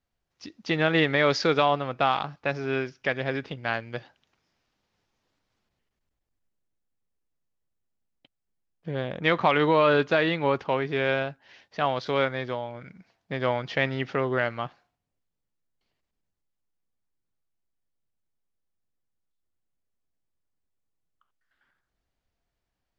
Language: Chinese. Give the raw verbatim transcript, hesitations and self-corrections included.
竞竞争力没有社招那么大，但是感觉还是挺难的。对，你有考虑过在英国投一些像我说的那种那种 trainee program 吗？